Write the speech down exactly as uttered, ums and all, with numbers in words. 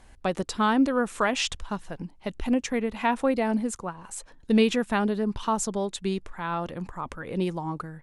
By the time the refreshed Puffin had penetrated halfway down his glass, the Major found it impossible to be proud and proper any longer.